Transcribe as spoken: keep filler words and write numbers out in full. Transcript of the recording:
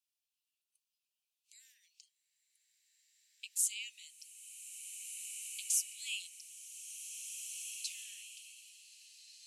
burned, examined, explained, turned.